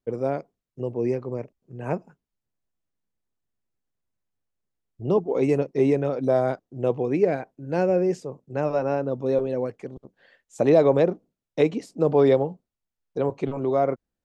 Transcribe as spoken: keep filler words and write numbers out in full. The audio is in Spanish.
¿verdad? No podía comer nada. No, po, ella no, ella no, la, no podía nada de eso, nada, nada, no podía ir a cualquier, salir a comer X, no podíamos. Tenemos que ir a un lugar